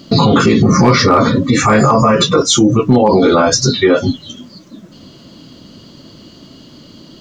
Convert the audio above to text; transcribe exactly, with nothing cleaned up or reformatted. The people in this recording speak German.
konkreten Vorschlag. Die Feinarbeit dazu wird morgen geleistet werden.